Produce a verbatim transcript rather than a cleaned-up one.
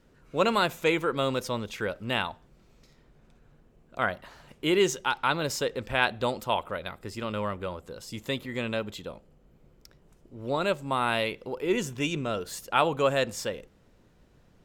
One of my favorite moments on the trip. Now, all right, it is, I, I'm going to say, and Pat, don't talk right now because you don't know where I'm going with this. You think you're going to know, but you don't. One of my, well, it is the most, I will go ahead and say it.